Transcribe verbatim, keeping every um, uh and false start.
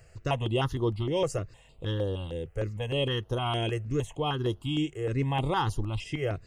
di Africo Gioiosa eh, per vedere tra le due squadre chi eh, rimarrà sulla scia